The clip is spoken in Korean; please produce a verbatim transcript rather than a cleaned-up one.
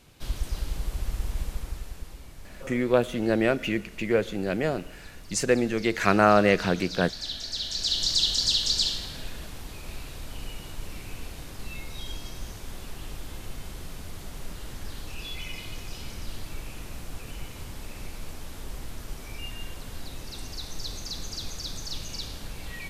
비교할 수 있냐면 비교, 비교할 수 있냐면 이스라엘 민족이 가나안에 가기까지